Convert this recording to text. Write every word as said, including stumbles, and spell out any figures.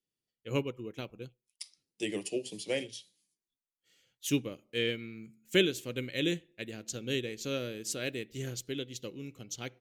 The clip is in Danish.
Jeg håber, du er klar på det. Det kan du tro, som sædvanligt. Super. Øhm, fælles for dem alle, at jeg har taget med i dag, så, så er det, at de her spillere, de står uden kontrakt